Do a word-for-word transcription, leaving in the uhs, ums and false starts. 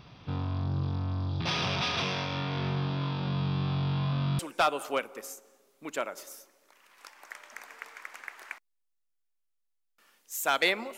Resultados fuertes. Muchas gracias. Sabemos